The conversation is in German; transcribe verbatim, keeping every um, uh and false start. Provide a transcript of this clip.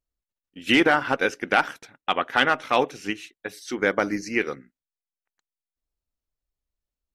Jeder hat es gedacht, aber keiner traute sich, es zu verbalisieren.